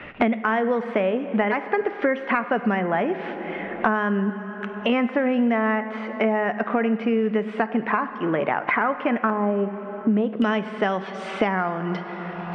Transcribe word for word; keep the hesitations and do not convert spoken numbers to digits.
And I will say that I spent the first half of my life um, answering that uh, according to the second path you laid out. How can I make myself sound